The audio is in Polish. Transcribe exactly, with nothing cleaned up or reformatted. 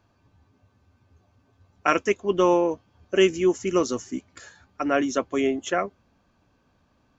Artykuł do Revue Philosophique. Analiza pojęcia